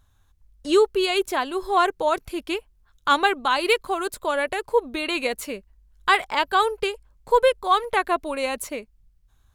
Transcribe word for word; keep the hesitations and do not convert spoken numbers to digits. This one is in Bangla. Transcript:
ইউপিআই চালু হওয়ার পর থেকে আমার বাইরে খরচ করাটা খুব বেড়ে গেছে আর অ্যাকাউন্টে খুবই কম টাকা পড়ে আছে।